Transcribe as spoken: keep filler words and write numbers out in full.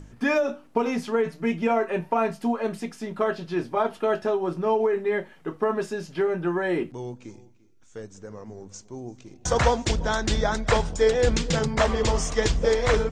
Still, police raids Big Yard and finds two M sixteen cartridges. Vybz Kartel was nowhere near the premises during the raid. Okay. Feds them a move spooky. So come put on the handcuff them. Remember me must get bail.